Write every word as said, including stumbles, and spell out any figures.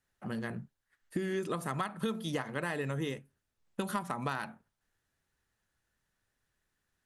เหมือนกันคือเราสามารถเพิ่มกี่อย่างก็ได้เลยเนาะพี่เพิ่มข้าวสามบาท